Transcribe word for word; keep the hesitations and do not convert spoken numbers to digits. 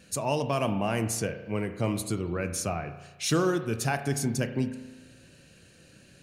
It's all about a mindset when it comes to the red side. Sure, the tactics and techniques